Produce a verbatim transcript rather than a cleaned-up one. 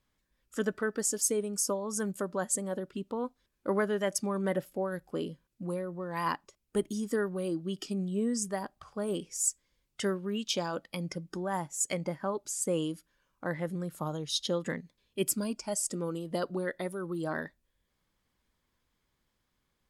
for the purpose of saving souls and for blessing other people, or whether that's more metaphorically where we're at. But either way, we can use that place to reach out and to bless and to help save our Heavenly Father's children. It's my testimony that wherever we are,